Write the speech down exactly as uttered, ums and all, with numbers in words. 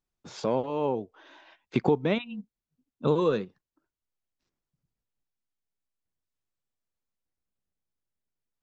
Sol. Ficou bem? Oi.